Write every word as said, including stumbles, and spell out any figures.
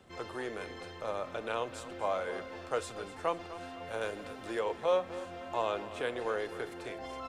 agreement uh, announced by President Trump and Liu He on January fifteenth.